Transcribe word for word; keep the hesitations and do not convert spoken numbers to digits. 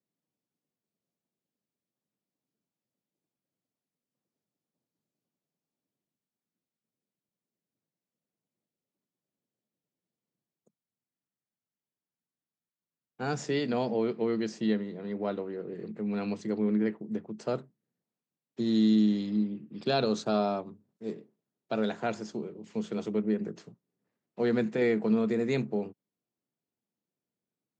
Ah, sí, no, obvio, obvio que sí, a mí, a mí igual, obvio. eh, Es una música muy bonita de, escu- de escuchar. Y, y claro, o sea, eh, para relajarse su- funciona súper bien, de hecho. Obviamente, cuando uno tiene tiempo.